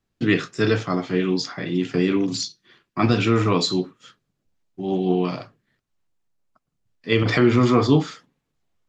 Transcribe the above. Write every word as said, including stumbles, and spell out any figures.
بيختلف على فيروز حقيقي. فيروز عندك جورج وسوف و ايه، بتحب جورج وسوف؟